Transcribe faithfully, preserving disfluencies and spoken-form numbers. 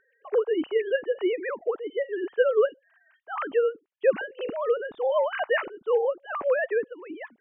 活着一些人，甚至也没有活着一些人设论，然后就就很阴谋论的说啊这样子做，这样回来就会怎么样。